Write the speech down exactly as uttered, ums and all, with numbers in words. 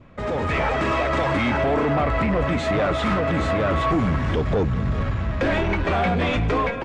Y por martinoticias y noticias punto com. Tempranito.